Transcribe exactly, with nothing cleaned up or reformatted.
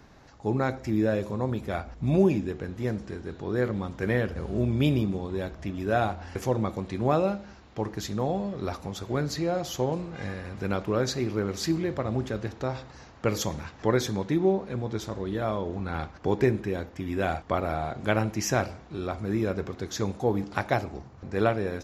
con una actividad económica muy dependiente de poder mantener un mínimo de actividad de forma continuada, porque si no, las consecuencias son eh, de naturaleza irreversible para muchas de estas personas. Por ese motivo hemos desarrollado una potente actividad para garantizar las medidas de protección COVID a cargo del área de